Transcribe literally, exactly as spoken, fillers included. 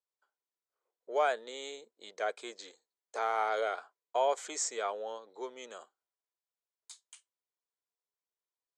wà ní ìdàkejì tààrà ọ́fíìsì àwọn gómìnà.